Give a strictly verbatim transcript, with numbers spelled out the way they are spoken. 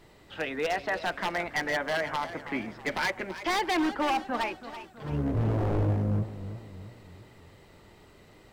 Three, the S S are coming and they are very hard to please. If I can... Tell them to cooperate.